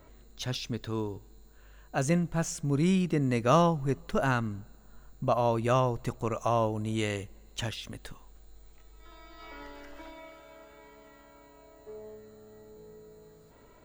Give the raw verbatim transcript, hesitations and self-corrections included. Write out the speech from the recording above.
چشم تو. از این پس مرید نگاه توام با آیات قرآنی چشم تو.